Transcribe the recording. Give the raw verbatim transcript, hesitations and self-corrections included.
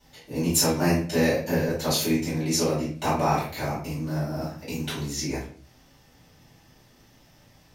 Inizialmente, ehm, trasferiti nell'isola di Tabarka in in Tunisia.